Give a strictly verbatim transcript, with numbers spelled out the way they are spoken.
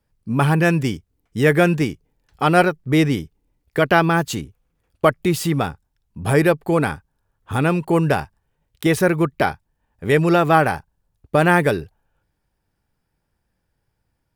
Mahanandi, Yaganti, अनरत Bedi, Katamanchi, Pattiseema, Bhairavakona, Hanamkonda, Kesaragutta, Vemulawada, Panagal